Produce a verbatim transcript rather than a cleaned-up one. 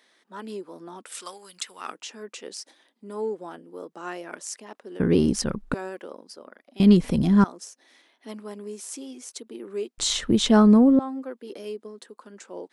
Money will not flow into our churches. No one will buy our scapularies or girdles or anything else. And when we cease to be rich, we shall no longer be able to control